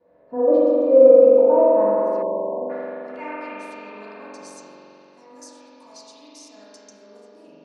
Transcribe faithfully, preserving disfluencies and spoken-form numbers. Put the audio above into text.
I wish to deal with you quite honestly. Without concealment or deceit, I must request you, sir, to deal with me.